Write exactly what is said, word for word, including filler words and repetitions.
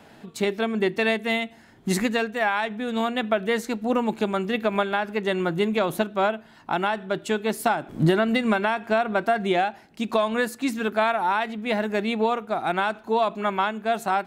क्षेत्र में देते रहते हैं, जिसके चलते आज भी उन्होंने प्रदेश के पूर्व मुख्यमंत्री कमलनाथ के जन्मदिन के अवसर पर अनाथ बच्चों के साथ जन्मदिन मनाकर बता दिया कि कांग्रेस किस प्रकार आज भी हर गरीब और अनाथ को अपना मानकर साथ